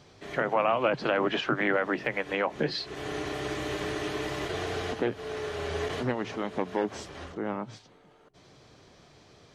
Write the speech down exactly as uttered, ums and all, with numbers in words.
Going well out there today. We'll just review everything in the office. Okay. I think we should link our boats, to be honest.